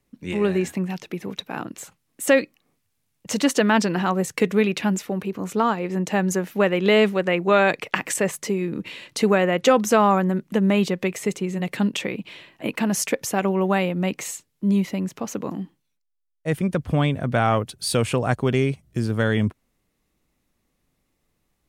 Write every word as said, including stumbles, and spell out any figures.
Yeah. All of these things have to be thought about. So to just imagine how this could really transform people's lives in terms of where they live, where they work, access to to where their jobs are and the, the major big cities in a country, it kind of strips that all away and makes new things possible. I think the point about social equity is a very important